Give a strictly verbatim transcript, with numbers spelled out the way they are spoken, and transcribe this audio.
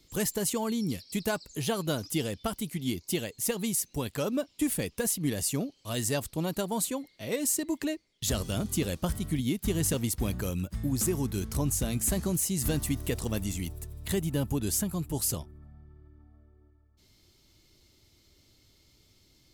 Prestations en ligne, tu tapes jardin tiret particulier tiret service point com, tu fais ta simulation, réserve ton intervention et c'est bouclé. jardin tiret particulier tiret service point com ou zéro deux trente-cinq cinquante-six vingt-huit quatre-vingt-dix-huit. Crédit d'impôt de cinquante pour cent.